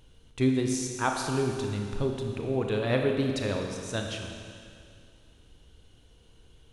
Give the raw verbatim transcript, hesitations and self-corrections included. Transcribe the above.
To this absolute and impotent order, every detail is essential.